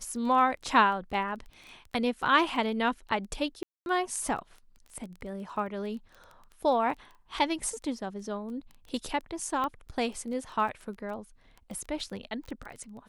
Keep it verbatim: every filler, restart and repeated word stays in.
Smart child, Bab. And if I had enough, I'd take you myself, said Billy heartily, for, having sisters of his own, he kept a soft place in his heart for girls, especially enterprising ones.